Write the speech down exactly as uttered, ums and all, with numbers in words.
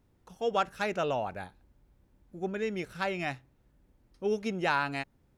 เขาวัดไข้ตลอดอ่ะกูก็ไม่ได้มีไข้ไงกูกินยาไง